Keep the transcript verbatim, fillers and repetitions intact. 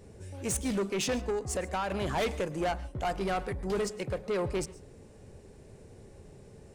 इसकी लोकेशन को सरकार ने हाइड कर दिया ताकि यहाँ पे टूरिस्ट इकट्ठे होकर